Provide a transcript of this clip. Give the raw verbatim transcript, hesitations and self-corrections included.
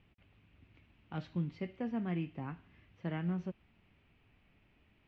Els conceptes a meritar seran els